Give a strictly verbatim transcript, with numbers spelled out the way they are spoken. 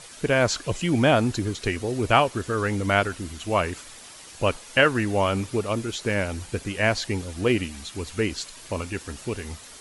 could ask a few men to his table without referring the matter to his wife, but everyone would understand that the asking of ladies was based on a different footing.